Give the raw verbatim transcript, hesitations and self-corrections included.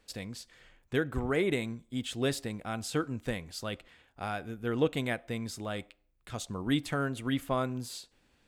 listings, they're grading each listing on certain things. Like uh, they're looking at things like customer returns, refunds,